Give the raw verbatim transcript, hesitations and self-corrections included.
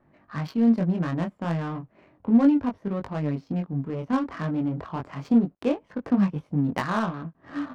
아쉬운 점이 많았어요. 굿모닝 팝스로 더 열심히 공부해서 다음에는 더 자신 있게 소통하겠습니다.